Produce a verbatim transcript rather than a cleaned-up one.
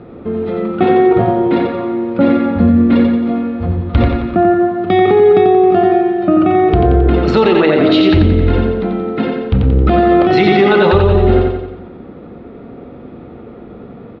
Зоры моя вечерняя, зійди над горою.